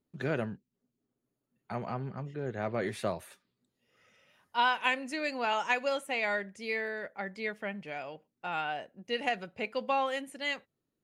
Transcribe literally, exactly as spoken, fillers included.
Good. I'm I'm I'm I'm good. How about yourself? Uh, I'm doing well. I will say our dear our dear friend Joe uh did have a pickleball incident